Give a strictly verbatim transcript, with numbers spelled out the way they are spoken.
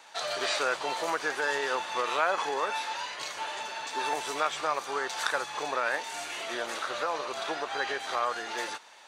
Dit is uh, Komkommer T V op Ruigoord. Dit is onze nationale poëet Gerrit Komrij, die een geweldige donderplek heeft gehouden in deze